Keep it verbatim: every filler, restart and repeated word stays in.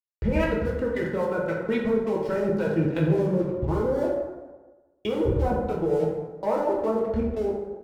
Paint a picture of yourself after three personal training sessions as one of the most honorable, inflexible, almost like people